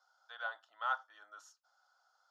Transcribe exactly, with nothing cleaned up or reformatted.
Dedan Kimathi in this